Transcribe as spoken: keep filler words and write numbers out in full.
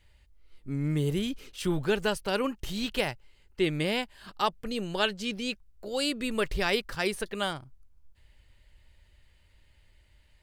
मेरी शूगर दा स्तर हून ठीक ऐ ते में अपनी मर्जी दी कोई बी मठेआई खाई सकनां।